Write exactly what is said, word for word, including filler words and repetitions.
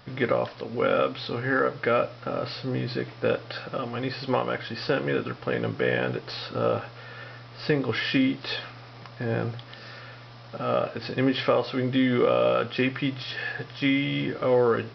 get off the web. So here I've got uh, some music that uh, my niece's mom actually sent me that they're playing in band. It's a uh, single sheet, and uh, it's an image file, so we can do uh, J P G or a